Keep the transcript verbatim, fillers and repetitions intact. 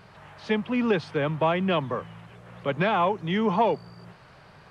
Simply list them by number. But now, new hope.